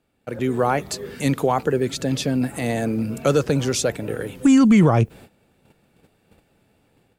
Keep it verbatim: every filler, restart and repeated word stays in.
Do right in cooperative extension, and other things are secondary. We'll be right